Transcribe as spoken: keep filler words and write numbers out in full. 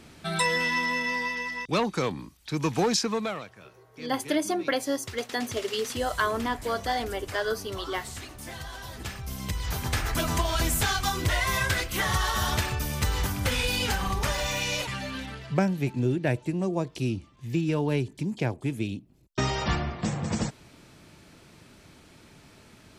Welcome to the Voice of America. Las tres empresas prestan servicio a una cuota de mercado similar. The Voice of America, V O A. Ban Việt ngữ Đài Tiếng nói Hoa Kỳ, V O A kính chào quý vị.